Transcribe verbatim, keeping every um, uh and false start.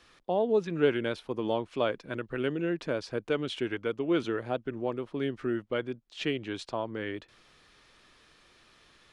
All was in readiness for the long flight, and a preliminary test had demonstrated that the Whizzer had been wonderfully improved by the changes Tom made.